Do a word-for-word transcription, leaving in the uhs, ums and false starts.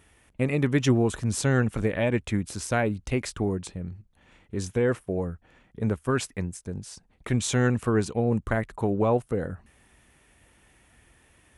An individual's concern for the attitude society takes towards him is therefore, in the first instance, concern for his own practical welfare.